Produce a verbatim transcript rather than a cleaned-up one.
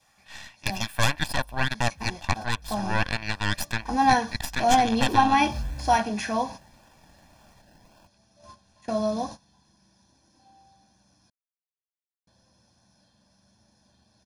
If you find yourself worried about the apocalypse or any other extended I'm gonna go ahead and mute my mic so I can troll. Troll a little.